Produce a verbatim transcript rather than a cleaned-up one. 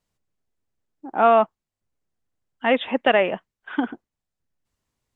اه، عايش في حتة رايقة.